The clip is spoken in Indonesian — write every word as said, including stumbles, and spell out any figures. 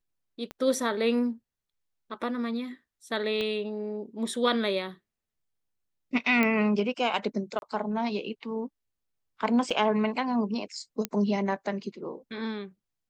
itu saling apa namanya? Saling musuhan lah ya. Mm-mm. Jadi kayak ada bentrok karena ya itu karena si Iron Man kan nganggapnya itu sebuah pengkhianatan gitu loh. Mm-mm.